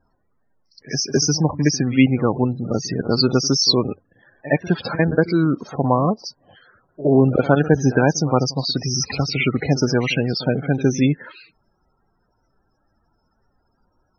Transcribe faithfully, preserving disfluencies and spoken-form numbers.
es, es ist noch ein bisschen weniger rundenbasiert. Also das ist so ein Active Time Battle Format. Und bei Final Fantasy dreizehn war das noch so dieses klassische, du kennst das ja wahrscheinlich aus Final Fantasy,